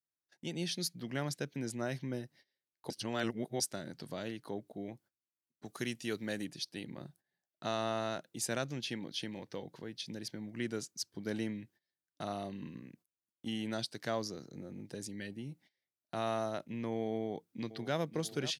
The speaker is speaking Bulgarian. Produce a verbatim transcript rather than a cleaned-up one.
Ние, ние всъщност до голяма степен не знаехме колко стане това или колко покритие от медиите ще има. А, и се радвам, че има, че има толкова и че нали, сме могли да споделим ам, и нашата кауза на, на тези медии. А, но, но тогава просто реших